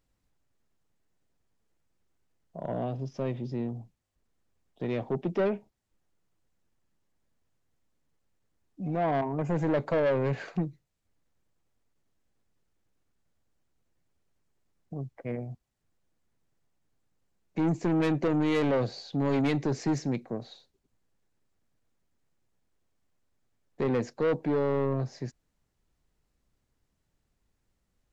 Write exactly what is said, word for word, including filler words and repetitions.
Oh, eso está difícil. ¿Sería Júpiter? No, esa sí la acabo de ver. Ok. ¿Qué instrumento mide los movimientos sísmicos? Telescopio, sis-